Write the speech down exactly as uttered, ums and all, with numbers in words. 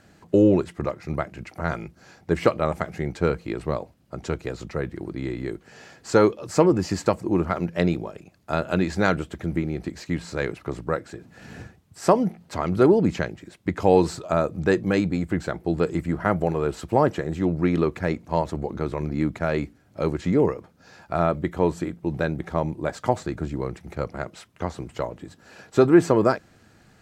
all its production back to Japan. They've shut down a factory in Turkey as well, and Turkey has a trade deal with the E U. So some of this is stuff that would have happened anyway, uh, and it's now just a convenient excuse to say it's because of Brexit. Sometimes there will be changes because uh, there may be, for example, that if you have one of those supply chains, you'll relocate part of what goes on in the U K over to Europe uh, because it will then become less costly because you won't incur perhaps customs charges. So there is some of that.